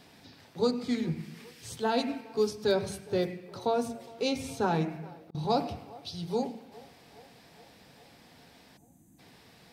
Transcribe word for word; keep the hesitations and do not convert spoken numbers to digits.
Recul, slide, coaster, step, cross et side. Rock, pivot.